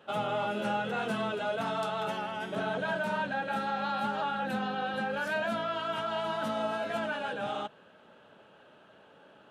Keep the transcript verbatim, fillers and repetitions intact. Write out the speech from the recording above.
La la la la la la la la la la la.